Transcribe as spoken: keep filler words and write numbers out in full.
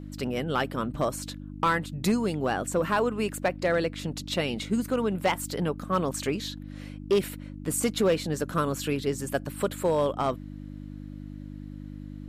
in, like An Post, aren't doing well. So how would we expect dereliction to change? Who's going to invest in O'Connell Street if the situation is O'Connell Street is, is that the footfall of